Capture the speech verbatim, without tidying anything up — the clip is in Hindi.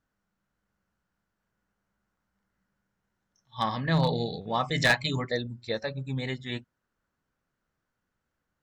हाँ, हमने वहाँ पे जाके ही होटल बुक किया था, क्योंकि मेरे जो एक